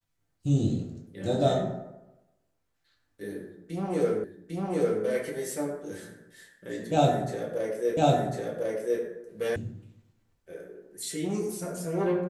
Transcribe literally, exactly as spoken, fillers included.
Hmm. Yani Neden? e, bilmiyorum, bilmiyorum. Belki de sen e, Ya cümlenin cevabı, belki de ya belki de ben e, şeyini sa- sanırım